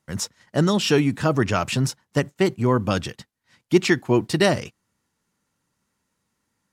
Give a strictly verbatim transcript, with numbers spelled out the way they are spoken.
and they'll show you coverage options that fit your budget. Get your quote today